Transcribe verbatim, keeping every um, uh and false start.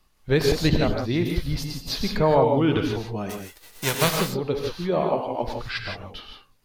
Westlich am See fließt die Zwickauer Mulde vorbei. Ihr Wasser wurde früher auch aufgestaut.